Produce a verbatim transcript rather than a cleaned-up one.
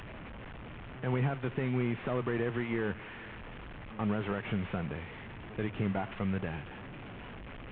And we have the thing we celebrate every year on Resurrection Sunday, that he came back from the dead.